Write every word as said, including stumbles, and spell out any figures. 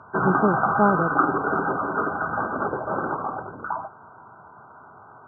Control started.